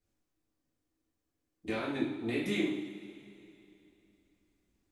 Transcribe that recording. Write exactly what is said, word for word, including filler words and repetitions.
Yani ne diyeyim?